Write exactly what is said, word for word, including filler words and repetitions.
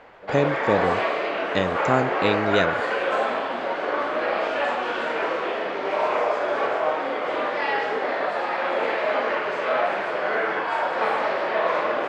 Pennefather, and Tan Eng Liang.